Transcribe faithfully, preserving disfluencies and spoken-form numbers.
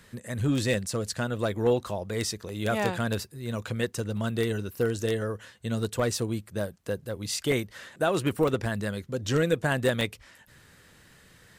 and who's in. So it's kind of like roll call, basically. You have yeah. to kind of, you know, commit to the Monday or the Thursday or, you know, the twice a week that, that, that we skate. That was before the pandemic. But during the pandemic,